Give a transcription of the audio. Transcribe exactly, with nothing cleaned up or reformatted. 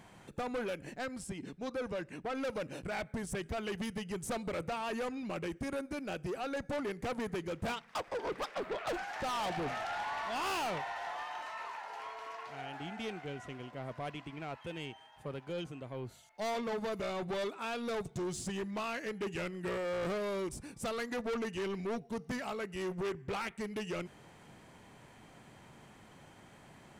தமிழன் எம்சி முதல்வன் வல்லவன் ராப்பிசை கலை வீதியின் சம்பிரதாயம் மடை திறந்து நதி அலை போல் என் கவிதைகள் தாவும். And Indian girls எங்களுக்காக பாடிட்டீங்கன்னா அத்தனை for the girls in the house. All over the world I love to see my Indian girls. சலங்கை ஒளியில் மூக்குத்தி அழகி with black Indian.